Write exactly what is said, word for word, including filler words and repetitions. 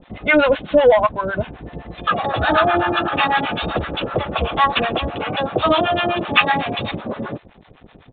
It was so awkward.